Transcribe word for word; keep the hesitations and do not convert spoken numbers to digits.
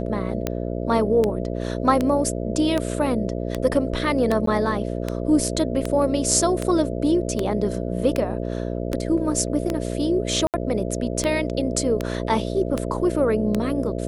man, my ward, my most dear friend, the companion of my life, who stood before me so full of beauty and of vigor, but who must within a few short minutes be turned into a heap of quivering, mangled